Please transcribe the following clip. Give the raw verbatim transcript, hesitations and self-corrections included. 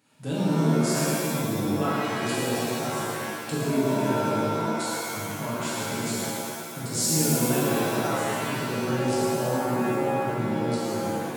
Then Moses and the path to bring together the rocks and parch the desert, and to seal the land path into the rays of all the